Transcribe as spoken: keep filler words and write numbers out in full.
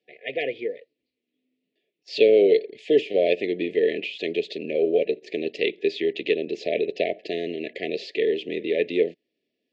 I, I got to hear it. So, first of all, I think it would be very interesting just to know what it's going to take this year to get inside of the top ten, and it kind of scares me, the idea of